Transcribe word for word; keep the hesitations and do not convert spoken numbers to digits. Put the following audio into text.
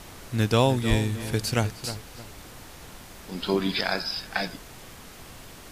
ندای فطرت. اونطوری که از